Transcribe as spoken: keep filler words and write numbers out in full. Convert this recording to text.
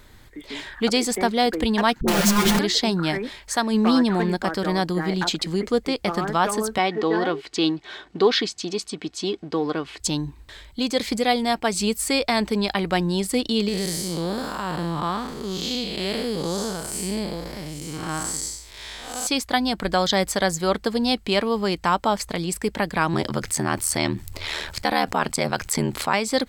Людей заставляют принимать неразумные решения. Самый минимум, на который надо увеличить выплаты, это двадцать пять долларов в день, до шестьдесят пять долларов в день. Лидер федеральной оппозиции Энтони Альбанизе и лидер... В всей стране продолжается развертывание первого этапа австралийской программы вакцинации. Вторая партия вакцин Pfizer